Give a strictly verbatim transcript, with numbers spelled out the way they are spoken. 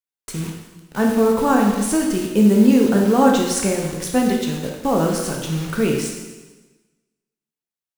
and for acquiring facility in the new and larger scale of expenditure that follows such an increase.